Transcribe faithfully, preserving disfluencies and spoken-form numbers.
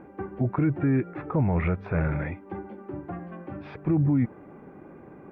ukryty w komorze celnej. Spróbuj